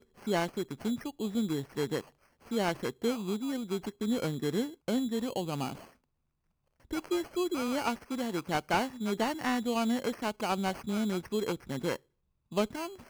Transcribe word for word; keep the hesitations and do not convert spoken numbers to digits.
siyaset için çok uzun bir süredir. Siyasette yedi yıl geciktiğini öngörü, öngörü olamaz. Peki Suriye'ye askeri harekatlar neden Erdoğan'ı Esad'la anlaşmaya mecbur etmedi? Vatan